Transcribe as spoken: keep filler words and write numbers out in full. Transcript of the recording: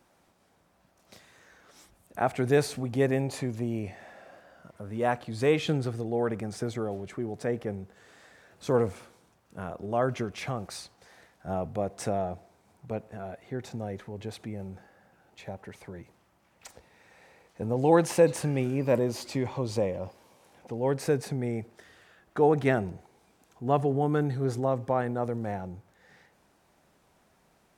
After this, we get into the, uh, the accusations of the Lord against Israel, which we will take in sort of uh, larger chunks. Uh, but uh, but uh, here tonight, we'll just be in chapter three. And the Lord said to me, that is to Hosea, the Lord said to me, go again, love a woman who is loved by another man,